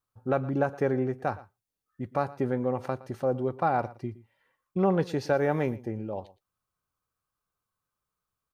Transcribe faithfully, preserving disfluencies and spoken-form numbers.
la bilateralità. I patti vengono fatti fra due parti, non necessariamente in lotta.